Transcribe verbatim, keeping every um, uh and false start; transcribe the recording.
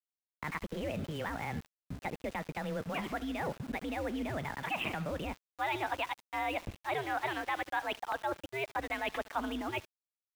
I'm happy to hear it and hear you out. Um, it's your chance to tell me what, what, yeah. what do you know? Let me know what you know, and I'm happy okay. to get on board, yeah. Well, I know, okay, uh, yeah, I don't know, I don't know that much about, like, the Oddfellows theory, other than, like, what's commonly known, I